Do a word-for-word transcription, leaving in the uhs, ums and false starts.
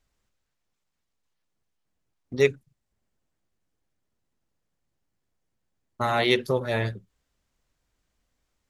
देख। हाँ ये तो है।